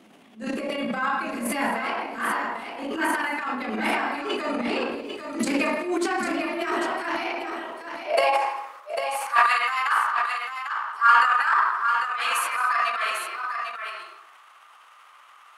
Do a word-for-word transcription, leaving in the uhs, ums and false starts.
दूध के तेरे बाप के घर से आता है, हाँ, इतना सारा काम क्या मैं आपके लिए करूँगी? तुझे क्या पूछा करके अपने यहाँ रखा है? देख, देख, हमारे में ना, हमारे में ना, ध्यान रखना, ध्यान रखना, मेरी सेवा करनी पड़ेगी, सेवा करनी पड़ेगी।